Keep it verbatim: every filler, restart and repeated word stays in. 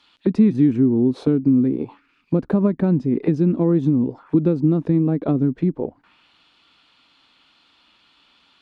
It is usual, certainly, but Cavalcanti is an original who does nothing like other people.